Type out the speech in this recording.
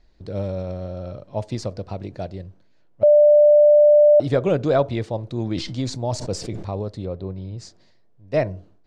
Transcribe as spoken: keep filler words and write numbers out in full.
the Office of the Public Guardian. Right? If you're going to do L P A Form two, which gives more specific power to your donees, then